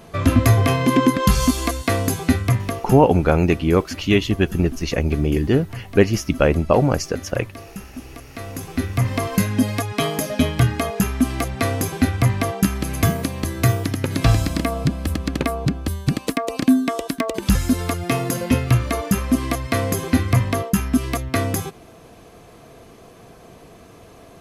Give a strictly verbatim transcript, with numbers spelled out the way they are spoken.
Chorumgang der Georgskirche befindet sich ein Gemälde, welches die beiden Baumeister zeigt.